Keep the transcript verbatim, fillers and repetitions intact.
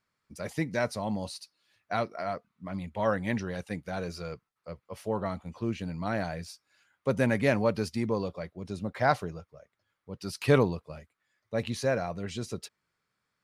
I think that's almost out, out. I mean, barring injury, I think that is a, a, a foregone conclusion in my eyes. But then again, what does Debo look like? What does McCaffrey look like? What does Kittle look like? Like you said, Al, there's just a t-